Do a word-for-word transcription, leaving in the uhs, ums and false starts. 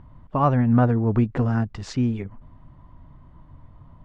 Father and Mother will be glad to see you.